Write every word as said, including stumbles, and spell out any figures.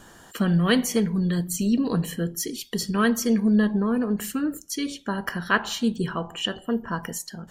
Von neunzehnhundertsiebenundvierzig bis neunzehnhundertneunundfünfzig war Karatschi die Hauptstadt von Pakistan.